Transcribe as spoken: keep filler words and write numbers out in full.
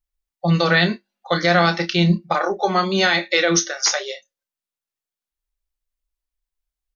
Ondoren, koilara batekin barruko mamia erausten zaie.